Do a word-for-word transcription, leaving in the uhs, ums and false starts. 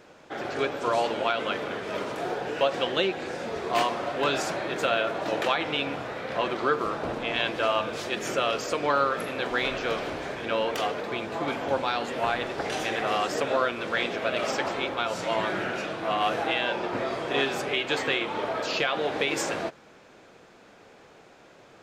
To it for all the wildlife and everything. But the lake um, was, it's a, a widening of the river, and um, it's uh, somewhere in the range of, you know, uh, between two and four miles wide, and uh, somewhere in the range of, I think, six to eight miles long. Uh, and it is a, just a shallow basin.